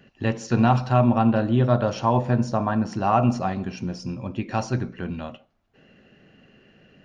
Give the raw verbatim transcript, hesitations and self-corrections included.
Letzte Nacht haben Randalierer das Schaufenster meines Ladens eingeschmissen und die Kasse geplündert.